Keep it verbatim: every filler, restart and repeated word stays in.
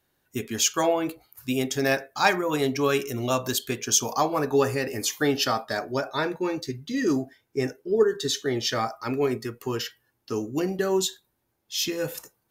If you're scrolling the internet, I really enjoy and love this picture, so I want to go ahead and screenshot that. What I'm going to do in order to screenshot, I'm going to push the Windows Shift